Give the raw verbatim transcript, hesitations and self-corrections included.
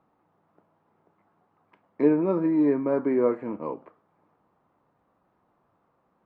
In another year maybe I can help.